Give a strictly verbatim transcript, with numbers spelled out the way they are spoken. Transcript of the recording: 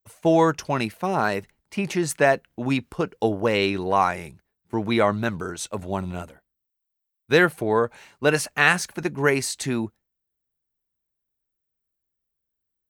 four twenty-five teaches that we put away lying, for we are members of one another. Therefore, let us ask for the grace to